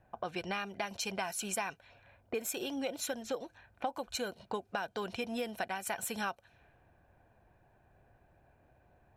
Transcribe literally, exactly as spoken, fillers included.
ở Việt Nam đang trên đà suy giảm. Tiến sĩ Nguyễn Xuân Dũng, Phó Cục trưởng Cục Bảo tồn Thiên nhiên và Đa dạng sinh học,